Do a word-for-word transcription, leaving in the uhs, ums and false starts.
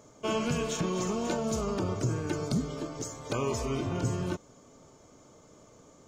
छोड़ा अब